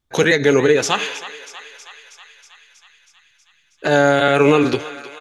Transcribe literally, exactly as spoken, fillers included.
كوريا الجنوبية صح؟ آه رونالدو.